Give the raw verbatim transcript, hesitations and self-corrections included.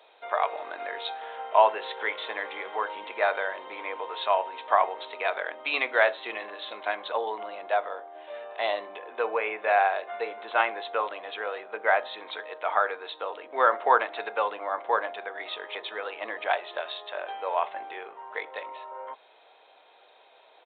problem, and there's all this great synergy of working together and being able to solve these problems together. And being a grad student is sometimes a lonely endeavor, and the way that they designed this building is really, the grad students are at the heart of this building. We're important to the building, we're important to the research. It's really energized us to go off and do great things.